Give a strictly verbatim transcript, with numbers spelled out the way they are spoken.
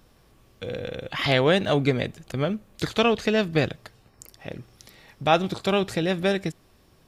حيوان او جماد، تمام؟ تختارها وتخليها في بالك. حلو. بعد ما تختارها وتخليها في بالك